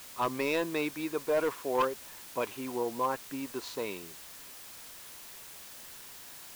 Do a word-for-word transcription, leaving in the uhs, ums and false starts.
A man may be the better for it, but he will not be the same.